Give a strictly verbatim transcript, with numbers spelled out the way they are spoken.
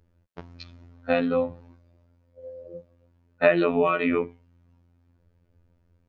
Hello, hello, how are you?